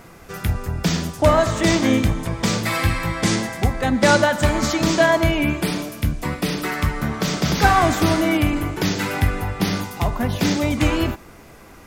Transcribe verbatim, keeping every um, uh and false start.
或许你不敢表达真心的你，告诉你抛开虚伪的